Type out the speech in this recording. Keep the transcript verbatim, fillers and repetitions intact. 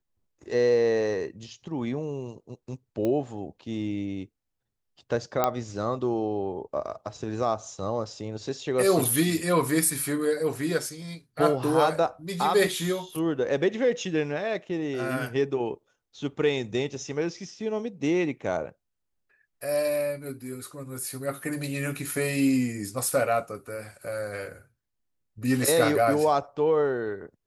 é, destruir um, um, um povo que que tá escravizando a, a civilização, assim. Não sei se chegou a Eu vi, assistir. eu vi esse filme, eu vi assim, à toa, Porrada me divertiu. absurda. É bem divertido, ele não é aquele Ah, enredo surpreendente, assim, mas eu esqueci o nome dele, cara. é, meu Deus, como é o nome desse filme? É com aquele menino que fez Nosferatu até. É, Billy É, e, o e o Scargard. ator.